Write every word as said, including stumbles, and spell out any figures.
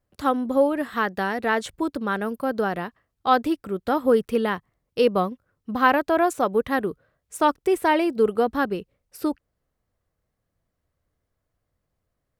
ଥମ୍ଭୌର-ହାଦା ରାଜପୁତମାନଙ୍କ ଦ୍ୱାରା ଅଧିକୃତ ହୋଇଥିଲା ଏବଂ ଭାରତର ସବୁଠାରୁ ଶକ୍ତିଶାଳୀ ଦୁର୍ଗ ଭାବେ ସୁ